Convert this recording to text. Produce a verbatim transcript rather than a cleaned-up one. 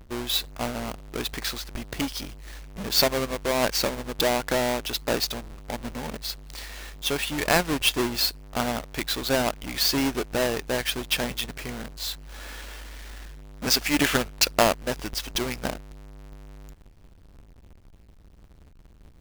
those uh, those pixels to be peaky. You know, some of them are bright, some of them are darker, just based on, on the noise. So if you average these uh, pixels out, you see that they, they actually change in appearance. There's a few different uh, methods for doing that.